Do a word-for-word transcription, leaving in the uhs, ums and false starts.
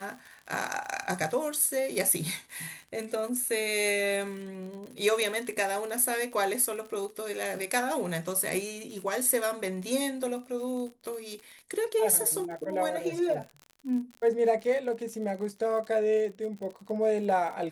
a, a catorce y así. Entonces, y obviamente cada una sabe cuáles son los productos de, la, de cada una. Entonces ahí igual se van vendiendo los productos y creo que Claro, esas son una como buenas ideas. colaboración. Mm. Pues mira que lo que sí me ha gustado acá de, de un poco como de la